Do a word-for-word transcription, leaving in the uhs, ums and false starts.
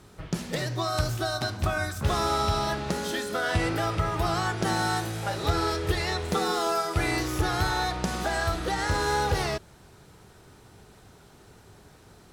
It was love at first bond. She's my number one nun. I loved him for a reason. Found out it